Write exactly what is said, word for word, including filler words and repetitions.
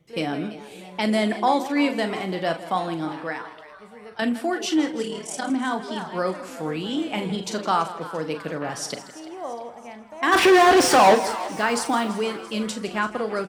him, and then all three of them ended up falling on the ground. Unfortunately, somehow he broke free and he took off before they could arrest him. After that assault, Guy Swine went into the Capitol Road